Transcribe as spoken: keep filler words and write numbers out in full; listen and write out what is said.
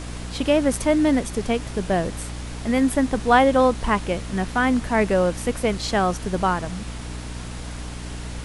She gave us ten minutes to take to the boats, and then sent the blighted old packet and a fine cargo of six-inch shells to the bottom.